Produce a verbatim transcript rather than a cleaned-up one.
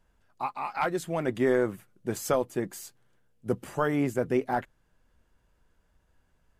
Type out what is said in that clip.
I, I just want to give the Celtics the praise that they act.